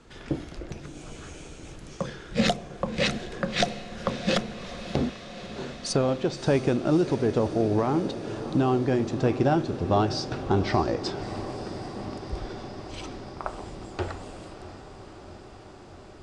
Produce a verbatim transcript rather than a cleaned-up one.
So I've just taken a little bit off all round. Now I'm going to take it out of the vise and try it.